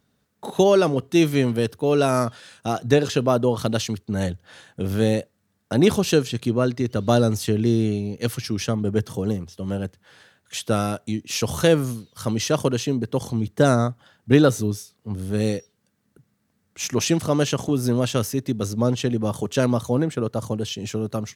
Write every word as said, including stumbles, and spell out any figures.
כל המוטיבים ואת כל הדרך שבה הדור החדש מתנהל. ואני חושב שקיבלתי את הבלנס שלי איפשהו שם בבית חולים. זאת אומרת, כשאתה שוכב חמישה חודשים בתוך מיטה, בלי לזוז, ו-שלושים וחמישה אחוז ממה שעשיתי בזמן שלי בחודשיים האחרונים של אותם חודשים, של אותם